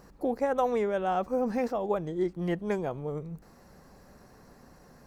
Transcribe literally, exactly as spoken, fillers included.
กูแค่ต้องมีเวลาเพิ่มให้เขากว่านี้อีกนิดนึงอ่ะมึง